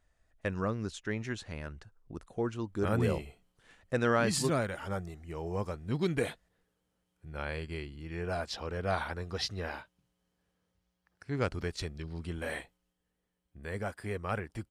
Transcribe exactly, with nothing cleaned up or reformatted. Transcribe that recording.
and wrung the stranger's hand with cordial goodwill. 아니, and their eyes 이스라엘의 looked... 하나님 여호와가 누군데 나에게 이래라 저래라 하는 것이냐? 그가 도대체 누구길래 내가 그의 말을 듣고